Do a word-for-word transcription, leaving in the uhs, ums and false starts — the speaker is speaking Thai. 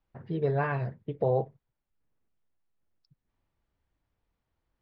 พี่เบลล่าพี่โป๊ป